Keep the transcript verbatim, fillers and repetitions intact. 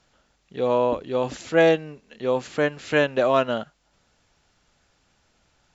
your your friend your friend friend that one ah